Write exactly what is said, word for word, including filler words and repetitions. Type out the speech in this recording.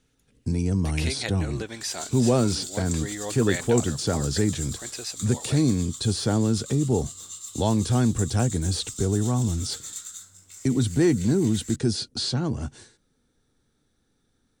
Nehemiah Stone, no sons, who was, and Killy quoted Salah's agent, the Cain to Salah's Abel, longtime protagonist Billy Rollins. It was big news because Salah